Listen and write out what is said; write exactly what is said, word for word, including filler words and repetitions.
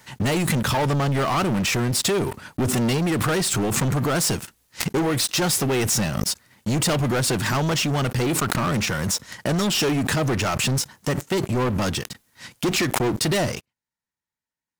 Now you can call them on your auto insurance too with the Name Your Price tool from Progressive. It works just the way it sounds. You tell Progressive how much you want to pay for car insurance, and they'll show you coverage options that fit your budget. Get your quote today